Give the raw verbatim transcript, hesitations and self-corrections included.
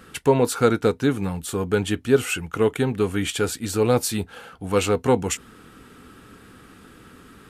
Pomoc charytatywną, co będzie pierwszym krokiem do wyjścia z izolacji, uważa proboszcz.